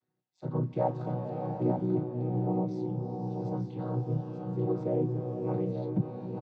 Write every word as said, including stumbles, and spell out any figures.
cinquante-quatre, Paris, quatre-vingt-six, soixante-quinze, zéro seize, Paris.